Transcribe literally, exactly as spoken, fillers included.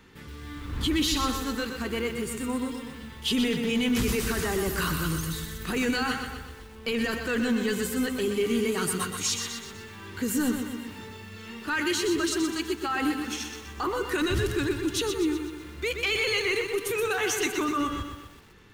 Kimi şanslıdır kadere teslim olur, kimi benim gibi kaderle kavgalıdır. Payına evlatlarının yazısını elleriyle yazmak düşer. Kızım, kardeşin başımızdaki talih kuş ama kanadı kırık uçamıyor. Bir el ele verip uçuruversek onu.